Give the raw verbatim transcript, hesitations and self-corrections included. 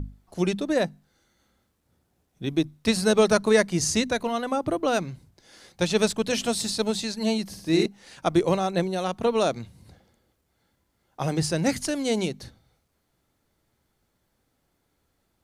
Kvůli tobě. Kdyby ty jsi nebyl takový, jaký jsi, tak ona nemá problém. Takže ve skutečnosti se musí změnit ty, aby ona neměla problém. Ale my se nechceme měnit.